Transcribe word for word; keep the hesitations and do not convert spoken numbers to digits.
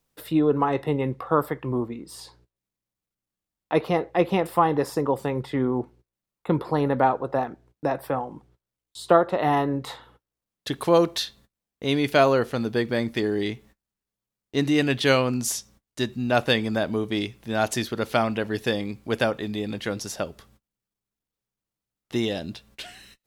few, in my opinion, perfect movies. I can't I can't find a single thing to complain about with that that film. Start to end. To quote Amy Fowler from The Big Bang Theory, Indiana Jones did nothing in that movie. The Nazis would have found everything without Indiana Jones's help. The end.